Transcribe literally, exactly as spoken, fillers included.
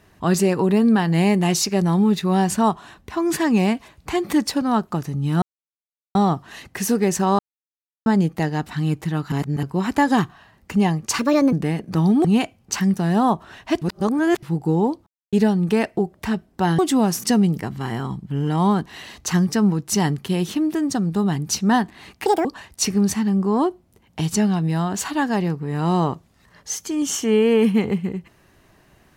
어제 오랜만에 날씨가 너무 좋아서 평상에 텐트 쳐놓았거든요. 어, 그 속에서 만 있다가 방에 들어간다고 하다가 그냥 자버렸는데 너무 장서요. 햇빛 보고 이런 게 옥탑방 너무 좋아서 점인가 봐요. 물론 장점 못지않게 힘든 점도 많지만 그래도 지금 사는 곳 애정하며 살아가려고요. 수진 씨